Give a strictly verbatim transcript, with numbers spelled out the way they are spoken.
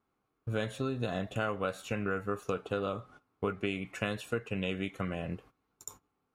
Eventually the entire Western River Flotilla would be transferred to Navy Command.